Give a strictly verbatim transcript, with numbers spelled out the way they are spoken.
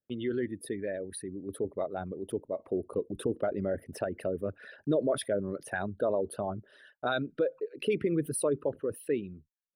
mean, you alluded to there, obviously, we'll talk about Lambert, we'll talk about Paul Cook, we'll talk about the American Takeover. Not much going on at Town, dull old time. Um, but keeping with the soap opera theme,